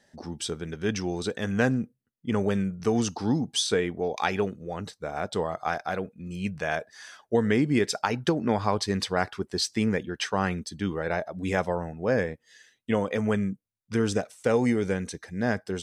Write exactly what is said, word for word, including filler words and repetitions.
groups of individuals. And then, you know, when those groups say, well, I don't want that, or I, I don't need that, or maybe it's, I don't know how to interact with this thing that you're trying to do, right? I, we have our own way, you know, and when there's that failure then to connect, there's